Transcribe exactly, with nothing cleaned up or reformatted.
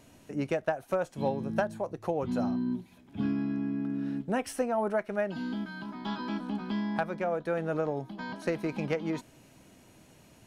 You get that first of all, that that's what the chords are. Next thing I would recommend, have a go at doing the little, see if you can get used.